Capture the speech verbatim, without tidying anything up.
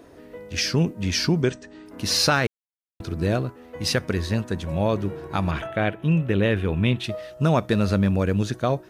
de Schubert, que sai dentro dela e se apresenta de modo a marcar indelevelmente não apenas a memória musical,